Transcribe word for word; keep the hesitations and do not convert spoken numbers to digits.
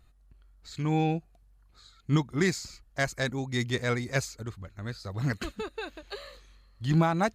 Snu Snuglis, S N U G G L I S. Aduh, namanya susah banget. Gimana